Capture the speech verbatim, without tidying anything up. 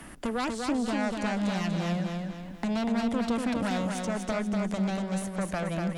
They watched him gallop down the avenue, and then went their different ways, still burdened with the nameless foreboding.